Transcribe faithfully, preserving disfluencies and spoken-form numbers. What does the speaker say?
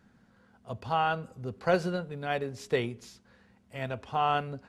upon the President of the United States and upon